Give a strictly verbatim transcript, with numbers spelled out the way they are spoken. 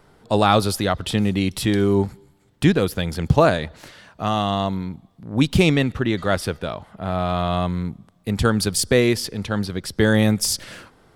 allows us the opportunity to do those things and play. Um, we came in pretty aggressive, though, um, in terms of space, in terms of experience.